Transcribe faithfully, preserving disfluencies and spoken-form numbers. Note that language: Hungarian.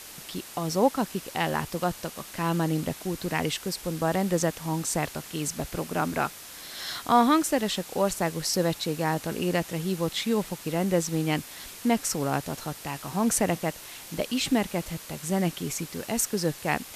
ki azok, akik ellátogattak a Kálmán Imre Kulturális Központban rendezett Hangszert a kézbe programra. A Hangszeresek Országos Szövetsége által életre hívott siófoki rendezvényen megszólaltathatták a hangszereket, de ismerkedhettek zenekészítő eszközökkel